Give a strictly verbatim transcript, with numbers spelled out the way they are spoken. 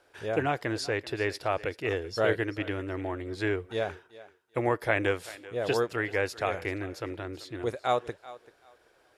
Yeah. They're not going to say today's topic is. Right. They're going to be doing their morning zoo. Yeah. And we're kind of yeah, just three guys talking, yeah. and sometimes, you know. Without the